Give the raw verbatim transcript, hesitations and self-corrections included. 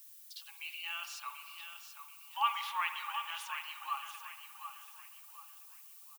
to the media, so long before I knew what an S I D was.